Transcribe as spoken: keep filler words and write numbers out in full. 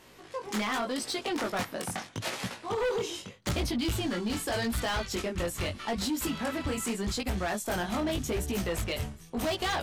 Now there's chicken for breakfast. Introducing the new Southern Style Chicken Biscuit, a juicy, perfectly seasoned chicken breast on a homemade tasting biscuit. Wake up!